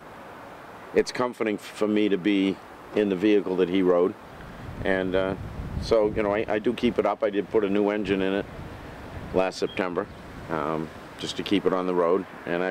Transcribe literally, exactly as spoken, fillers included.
it's comforting for me to be in the vehicle that he rode. And uh, so, you know, I, I do keep it up. I did put a new engine in it last September, um, just to keep it on the road. And I